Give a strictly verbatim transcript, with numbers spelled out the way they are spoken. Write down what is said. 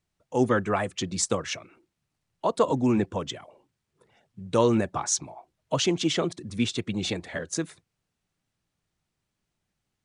overdrive czy distortion. Oto ogólny podział. Dolne pasmo osiemdziesiąt do dwustu pięćdziesięciu herców,